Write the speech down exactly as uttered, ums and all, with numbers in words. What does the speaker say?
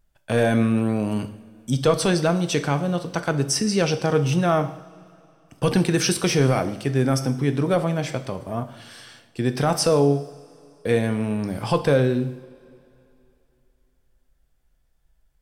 I to, co jest dla mnie ciekawe, no to taka decyzja, że ta rodzina po tym, kiedy wszystko się wywali, kiedy następuje druga wojna światowa, kiedy tracą um, hotel